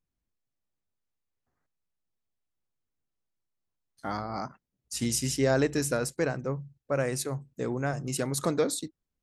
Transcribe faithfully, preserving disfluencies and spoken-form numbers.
Ah, sí, sí, sí, dale, te estaba esperando para eso. De una, iniciamos con dos. Sí.